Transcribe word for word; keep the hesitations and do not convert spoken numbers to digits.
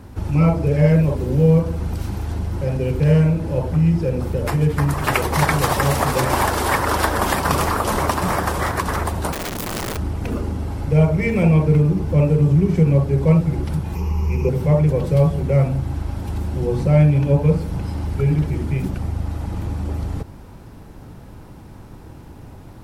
mark the end of the war and the return of peace and stability to the people of South Sudan. The agreement of the, on the resolution of the conflict in the Republic of South Sudan was signed in August twenty fifteen.